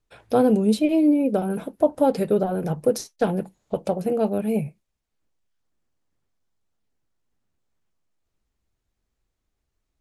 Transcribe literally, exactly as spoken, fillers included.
나는 문시인이 나는 합법화 돼도 나는 나쁘지 않을 것 같다고 생각을 해.